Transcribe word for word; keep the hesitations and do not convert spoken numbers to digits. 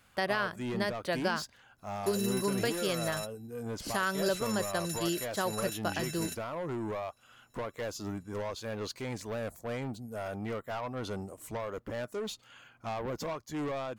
tara ꯅꯠꯇ꯭ꯔꯒ ꯀꯨꯟꯒꯨꯝꯕ ꯍꯦꯟꯅ ꯁꯥꯡꯂꯕ ꯃꯇꯝꯒꯤ ꯆꯥꯎꯈꯠꯄ ꯑꯗꯨ broadcasters of the Los Angeles Kings, Atlanta Flames, uh, New York Islanders, and Florida Panthers. Uh, we're going to talk to uh,